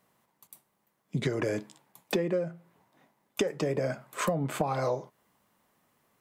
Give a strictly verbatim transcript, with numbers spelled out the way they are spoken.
You go to Data, Get Data from File,